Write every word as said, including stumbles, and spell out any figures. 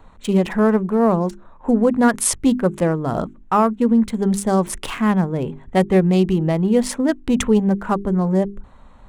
She had heard of girls who would not speak of their love, arguing to themselves cannily that there may be many a slip between the cup and the lip,